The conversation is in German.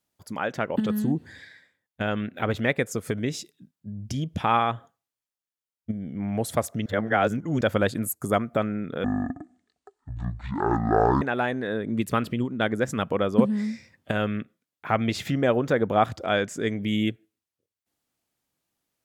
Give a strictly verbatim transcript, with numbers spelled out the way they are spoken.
zum Alltag auch mhm. dazu. Ähm, aber ich merke jetzt so für mich, die paar, muss fast Minuten sind, uh, da vielleicht insgesamt dann äh, allein äh, irgendwie zwanzig Minuten da gesessen habe oder so, mhm. ähm, haben mich viel mehr runtergebracht als irgendwie